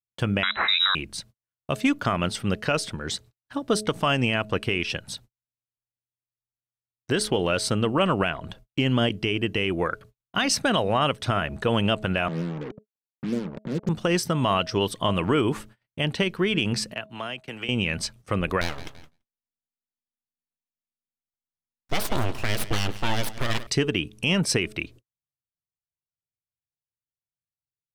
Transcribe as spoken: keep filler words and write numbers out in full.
to match needs. A few comments from the customers help us define the applications. This will lessen the runaround in my day-to-day work. I spent a lot of time going up and down. I can place the modules on the roof and take readings at my convenience from the ground. This will increase my employees' productivity and safety.